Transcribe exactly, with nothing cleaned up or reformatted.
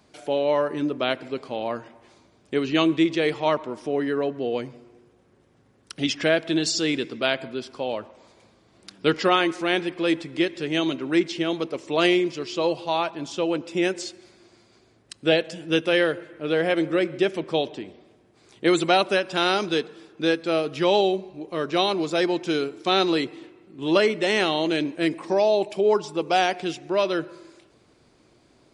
far in the back of the car. It was young D J Harper, a four-year-old boy. He's trapped in his seat at the back of this car. They're trying frantically to get to him and to reach him, but the flames are so hot and so intense that that they are they're having great difficulty. It was about that time that that uh, Joel or John was able to finally lay down and, and crawl towards the back. His brother